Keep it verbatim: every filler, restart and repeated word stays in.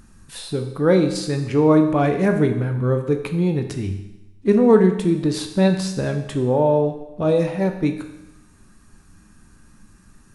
of grace enjoyed by every member of the community, in order to dispense them to all by a happy